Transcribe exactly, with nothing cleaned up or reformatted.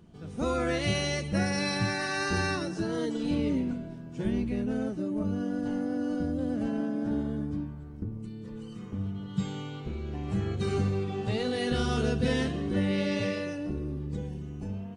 For eight thousand years, drinking of the wine, feeling all the bit.